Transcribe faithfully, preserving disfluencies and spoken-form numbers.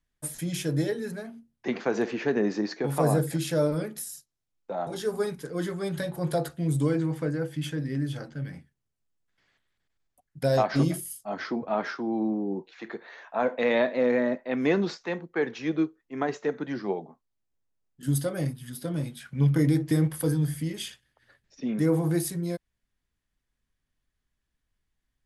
a ficha deles, né? Tem que fazer a ficha deles, é isso que eu ia Vou fazer falar, a cara. ficha antes. Tá. Hoje eu vou, entr- hoje eu vou entrar em contato com os dois e vou fazer a ficha deles já também. Acho, Daí, acho, acho que fica. a- É, é, é menos tempo perdido e mais tempo de jogo. justamente, justamente. Não perder tempo fazendo ficha. Daí Sim. eu vou ver se minha